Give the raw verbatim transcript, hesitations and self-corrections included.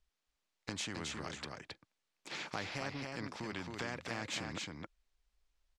And she was, and she right. was right. I hadn't, I hadn't included, included that, that action, action